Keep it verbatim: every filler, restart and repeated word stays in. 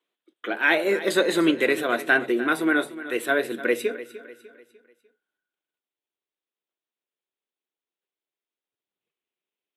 Ah, eso, eso me interesa bastante. ¿Y más o menos te sabes el precio?